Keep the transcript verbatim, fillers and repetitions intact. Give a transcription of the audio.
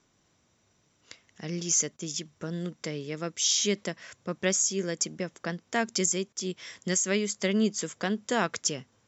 Алиса, ты ебанутая, я вообще-то попросила тебя вконтакте зайти на свою страницу вконтакте.